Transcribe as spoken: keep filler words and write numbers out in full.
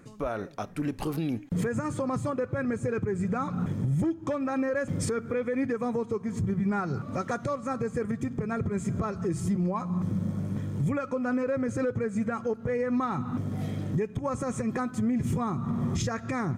parle à tous les prévenus. Faisant sommation de peine, Monsieur le Président, vous condamnerez ce prévenu devant votre tribunal à quatorze ans de servitude pénale principale et six mois. Vous le condamnerez, Monsieur le Président, au paiement de trois cent cinquante mille francs chacun